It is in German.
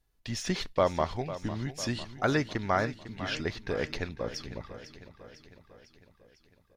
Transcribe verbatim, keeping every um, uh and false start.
Die Sichtbarmachung bemüht sich, alle gemeinten Geschlechter erkennbar zu machen.